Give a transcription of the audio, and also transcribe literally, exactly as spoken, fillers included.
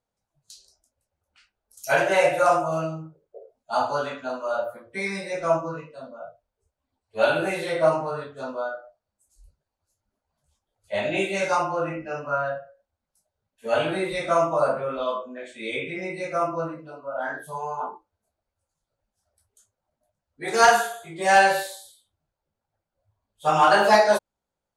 That is the example. Composite number. fifteen is a composite number. twelve is a composite number. ten is a composite number. twelve is a composite number. Next eighteen is a composite number, and so on. Because it has some other factors.